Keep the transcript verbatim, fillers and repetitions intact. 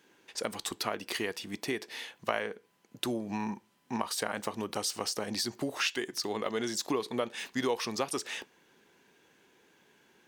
ist einfach total die Kreativität, weil du machst ja einfach nur das, was da in diesem Buch steht, so, und am Ende sieht es cool aus. Und dann, wie du auch schon sagtest,